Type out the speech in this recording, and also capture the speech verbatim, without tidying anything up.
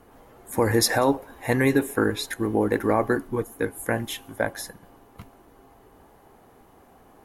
For his help, Henry the First rewarded Robert with the French Vexin.